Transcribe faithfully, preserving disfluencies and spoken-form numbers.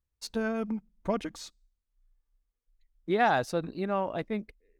um, projects? Yeah, so you know, I think